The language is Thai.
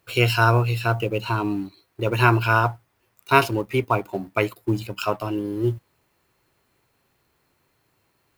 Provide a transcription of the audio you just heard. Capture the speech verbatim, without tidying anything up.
โอเคครับ โอเคครับ เดี๋ยวไปทำ เดี๋ยวไปทำครับ ถ้าสมมุติพี่ปล่อยผมไปคุยกับเขาตอนนี้